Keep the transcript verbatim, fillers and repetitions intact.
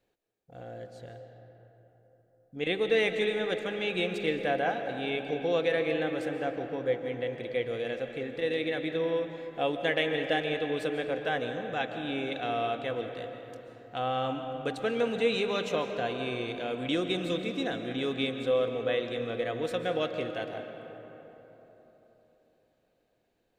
अच्छा, मेरे को तो एक्चुअली मैं बचपन में ही गेम्स खेलता था, ये खो खो वगैरह खेलना पसंद था, खो खो बैडमिंटन क्रिकेट वगैरह सब खेलते थे, लेकिन अभी तो उतना टाइम मिलता नहीं है तो वो सब मैं करता नहीं हूँ। बाकी ये आ, क्या बोलते हैं, बचपन में मुझे ये बहुत शौक़ था, ये आ, वीडियो गेम्स होती थी ना, वीडियो गेम्स और मोबाइल गेम वगैरह वो सब मैं बहुत खेलता था।